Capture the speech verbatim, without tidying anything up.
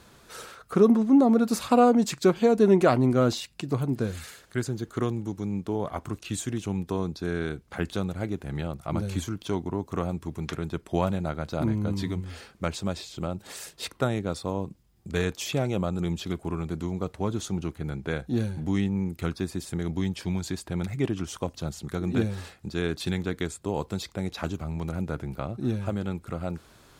그런 부분은 아무래도 사람이 직접 해야 되는 게 아닌가 싶기도 한데. 그래서 이제 그런 부분도 앞으로 기술이 좀 더 이제 발전을 하게 되면 아마 네. 기술적으로 그러한 부분들을 이제 보완해 나가지 않을까. 음. 지금 말씀하셨지만 식당에 가서 내 취향에 맞는 음식을 고르는데 누군가 도와줬으면 좋겠는데 예. 무인 결제 시스템이고 무인 주문 시스템은 해결해 줄 수가 없지 않습니까? 근데 예. 이제 진행자께서도 어떤 식당에 자주 방문을 한다든가 예. 하면은 그러한